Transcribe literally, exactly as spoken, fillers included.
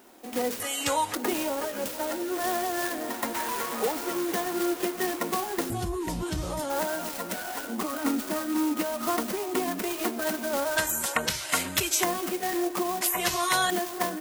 Yok diyar senle o'zimdan ketib borsam biroz ko'rimsan goho senga bepardoz kechagidan ko'z yomonisan